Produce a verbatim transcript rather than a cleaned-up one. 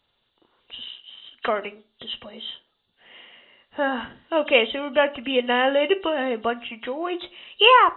Just guarding this place. Uh, okay, so we're about to be annihilated by a bunch of droids. Yeah,